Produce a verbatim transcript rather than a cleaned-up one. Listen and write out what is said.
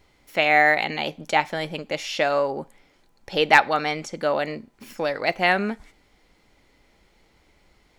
fair, and I definitely think the show paid that woman to go and flirt with him.